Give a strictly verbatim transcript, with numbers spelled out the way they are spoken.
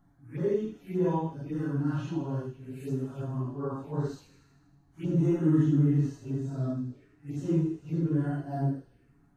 they feel that they have a national right to the city of Chevron, where, of course, in David originally made his, his, um, his thing there, and